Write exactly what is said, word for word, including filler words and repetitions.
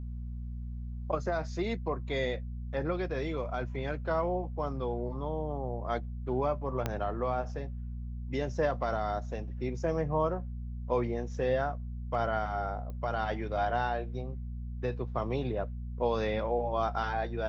O sea, sí, porque es lo que te digo, al fin y al cabo, cuando uno actúa, por lo general lo hace, bien sea para sentirse mejor o bien sea para, para ayudar a alguien de tu familia o, de, o a, a ayudar